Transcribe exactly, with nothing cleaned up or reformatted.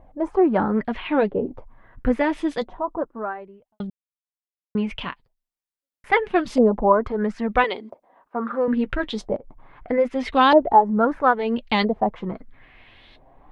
Mister Young of Harrogate possesses a chocolate variety of Siamese cat, sent from Singapore to Mister Brennand, from whom he purchased it, and is described as most loving and affectionate.